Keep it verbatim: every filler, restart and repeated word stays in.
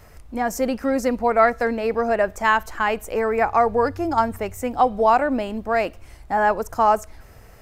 Now, city crews in Port Arthur neighborhood of Taft Heights area are working on fixing a water main break. Now, that was caused